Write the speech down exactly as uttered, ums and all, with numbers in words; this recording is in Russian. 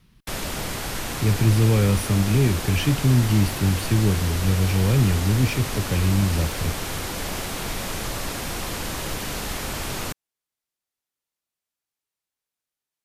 Я призываю Ассамблею к решительным действиям сегодня для выживания будущих поколений завтра.